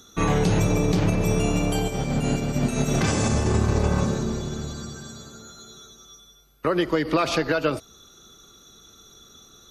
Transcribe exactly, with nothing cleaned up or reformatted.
Oni koji plaše građanstvo